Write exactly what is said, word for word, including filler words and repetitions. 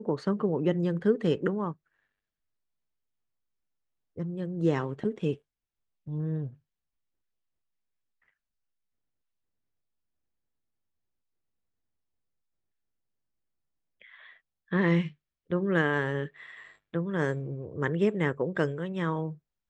cuộc sống của một doanh nhân thứ thiệt, đúng không? Doanh nhân giàu thứ thiệt. Ừ. Ai, đúng là đúng là mảnh ghép nào cũng cần có nhau.